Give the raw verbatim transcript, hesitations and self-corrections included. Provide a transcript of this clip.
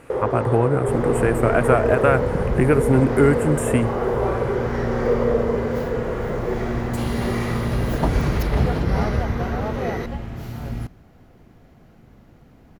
arbejde hurtigere, som du sagde før? Altså, er der, ligger der sådan en urgency?